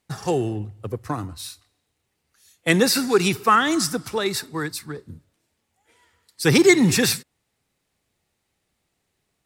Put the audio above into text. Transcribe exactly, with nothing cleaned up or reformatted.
hold of a promise. And this is what he finds the place where it's written. So he didn't just